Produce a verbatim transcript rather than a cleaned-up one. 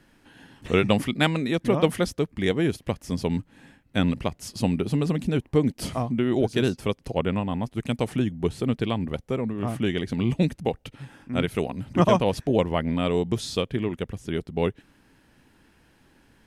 De, nej, men jag tror ja. att de flesta upplever just platsen som en plats som, du, som, är som en knutpunkt. Ja, du åker precis. hit för att ta det någon annans. Du kan ta flygbussen ut till Landvetter om du vill ja. flyga liksom långt bort mm. därifrån. Du kan ja. ta spårvagnar och bussar till olika platser i Göteborg.